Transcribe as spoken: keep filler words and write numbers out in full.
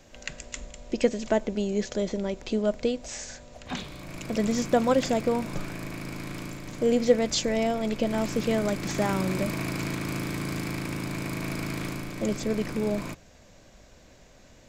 because it's about to be useless in like two updates. And then this is the motorcycle. It leaves a red trail, and you can also hear like the sound, and it's really cool.